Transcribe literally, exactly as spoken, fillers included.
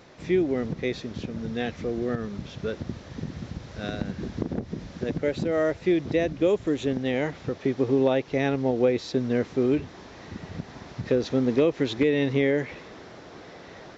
few worm casings from the natural worms, but uh, of course there are a few dead gophers in there for people who like animal waste in their food, because when the gophers get in here,